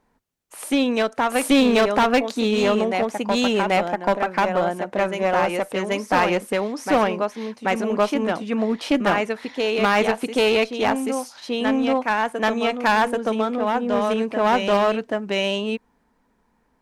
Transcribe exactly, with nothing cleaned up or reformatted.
Sim, eu tava aqui, Sim, eu, eu tava não aqui, eu não né, consegui ir, né, pra Copacabana, pra ver ela se apresentar, ia ser um sonho, mas eu não gosto muito de multidão, mas eu fiquei aqui, mas eu fiquei aqui assistindo na minha casa, na minha casa tomando um vinhozinho que eu adoro também.